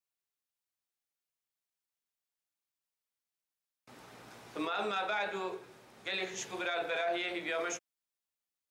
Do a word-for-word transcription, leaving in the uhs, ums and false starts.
ثم أما بعد قال لي خشكو برا البراهية بيامش